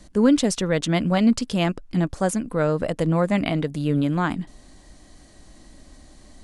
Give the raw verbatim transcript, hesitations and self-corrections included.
The Winchester Regiment went into camp in a pleasant grove at the northern end of the Union line.